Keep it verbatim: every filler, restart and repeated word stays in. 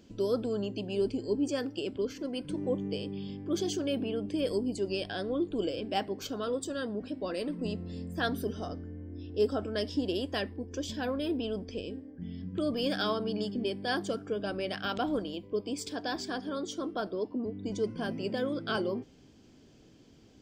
দুর্নীতি বিরোধী অভিযানকে প্রশ্নবিদ্ধ করতে প্রশাসনের বিরুদ্ধে অভিযোগে আঙুল তুলে ব্যাপক সমালোচনার মুখে পড়েন হুইপ শামসুল হক। এ ঘটনা ঘিরেই তার পুত্র শারনের বিরুদ্ধে প্রবীণ আওয়ামী লীগ নেতা, চট্টগ্রামের আবাহনীর প্রতিষ্ঠাতা সাধারণ সম্পাদক মুক্তিযোদ্ধা দিদারুল আলম